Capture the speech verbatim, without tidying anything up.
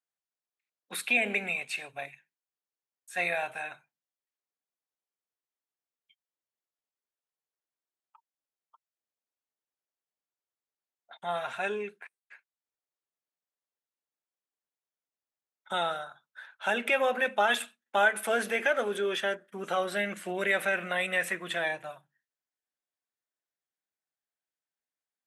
उसकी एंडिंग नहीं अच्छी हो पाई। सही बात है। हाँ हल्क। हाँ हल्क के वो आपने पास्ट पार्ट फर्स्ट देखा था, वो जो शायद टू थाउज़ेंड फ़ोर या फिर नाइन ऐसे कुछ आया था।